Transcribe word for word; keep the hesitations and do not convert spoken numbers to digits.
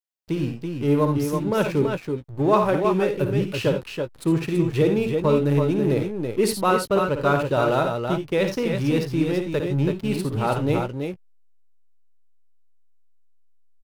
एवं सीमा शुल्क गुवाहाटी में अधीक्षक सुश्री जेनी खोलनेहलिंग ने इस बात पर प्रकाश डाला कि कैसे जीएसटी में तकनीकी सुधार ने